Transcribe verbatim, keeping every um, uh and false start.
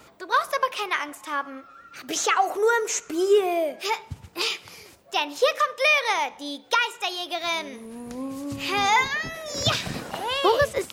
Du brauchst aber keine Angst haben. Hab ich ja auch nur im Spiel. Denn hier kommt Lyre, die Geisterjägerin. Ja. Hey. Boris ist